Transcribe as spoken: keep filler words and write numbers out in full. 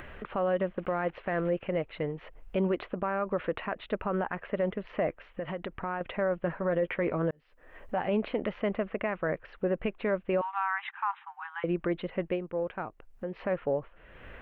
followed of the bride's family connections, in which the biographer touched upon the accident of sex that had deprived her of the hereditary honours, the ancient descent of the Gavericks, with a picture of the old Irish castle where Lady Bridget had been brought up, and so forth.